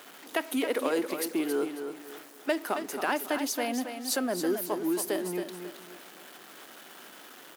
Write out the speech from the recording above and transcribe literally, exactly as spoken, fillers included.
der giver et øjebliksbillede. Velkommen til dig, Freddy Svane, som er med fra Hovedstaden Nyt.